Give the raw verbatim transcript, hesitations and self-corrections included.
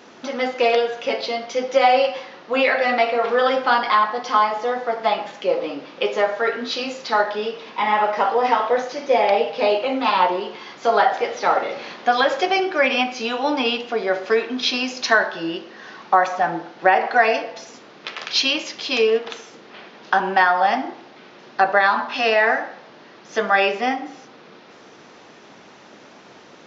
To Miss Gayla's Kitchen. Today we are going to make a really fun appetizer for Thanksgiving. It's a fruit and cheese turkey, and I have a couple of helpers today, Kate and Maddie. So let's get started. The list of ingredients you will need for your fruit and cheese turkey are some red grapes, cheese cubes, a melon, a brown pear, some raisins,